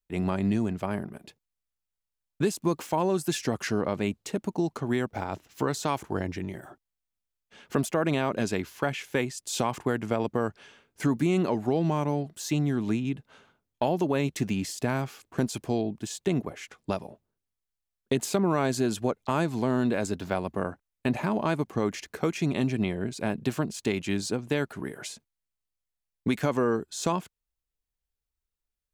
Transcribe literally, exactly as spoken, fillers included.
my new environment. This book follows the structure of a typical career path for a software engineer. From starting out as a fresh-faced software developer, through being a role model senior lead, all the way to the staff, principal, distinguished level. It summarizes what I've learned as a developer and how I've approached coaching engineers at different stages of their careers. We cover soft